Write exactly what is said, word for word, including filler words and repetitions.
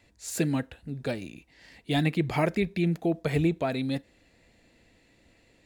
सिमट गई। यानी कि भारतीय टीम को पहली पारी में